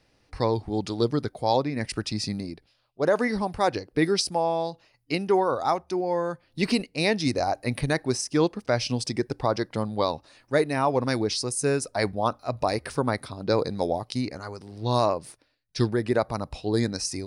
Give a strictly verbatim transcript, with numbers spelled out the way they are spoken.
pro who will deliver the quality and expertise you need. Whatever your home project, big or small, indoor or outdoor, you can Angie that and connect with skilled professionals to get the project done well. Right now, one of my wish lists is I want a bike for my condo in Milwaukee, and I would love to rig it up on a pulley in the ceiling